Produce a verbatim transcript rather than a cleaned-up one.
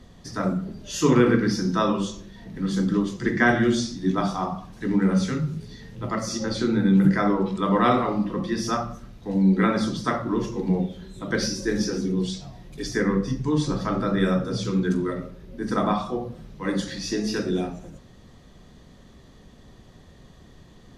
están sobre representados en los empleos precarios y de baja remuneración. La participación en el mercado laboral aún tropieza con grandes obstáculos como la persistencia de los estereotipos, la falta de adaptación del lugar de trabajo o la insuficiencia de la